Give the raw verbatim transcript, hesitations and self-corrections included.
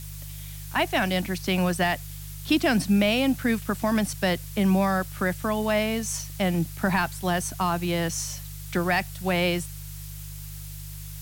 I found interesting was that ketones may improve performance, but in more peripheral ways and perhaps less obvious direct ways.